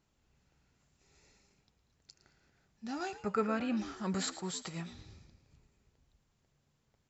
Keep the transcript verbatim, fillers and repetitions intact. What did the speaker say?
давай поговорим об искусстве